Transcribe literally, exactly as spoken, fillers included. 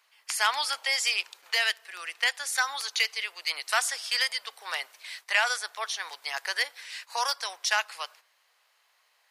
Само за тези девет приоритета, само за четири години. Това са хиляди документи. Трябва да започнем от някъде. Хората очакват